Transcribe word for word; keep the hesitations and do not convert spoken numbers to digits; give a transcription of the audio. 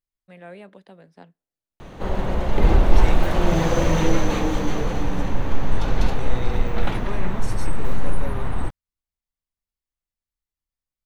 Me lo había puesto a pensar.